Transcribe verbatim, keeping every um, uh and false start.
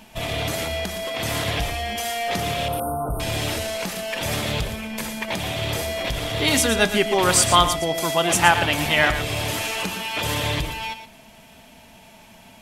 These are the people responsible for what is happening here.